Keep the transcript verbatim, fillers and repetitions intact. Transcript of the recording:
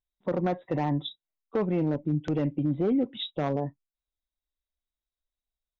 formats grans, cobrint la pintura amb pinzell o pistola.